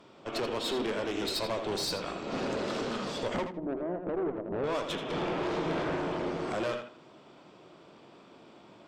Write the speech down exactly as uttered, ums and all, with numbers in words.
الرسول عليه الصلاة والسلام، وحكمها فريضة وواجب على